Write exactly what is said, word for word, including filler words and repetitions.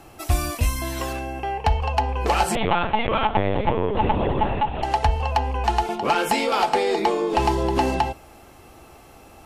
Waziwa peyo, waziwa peyo.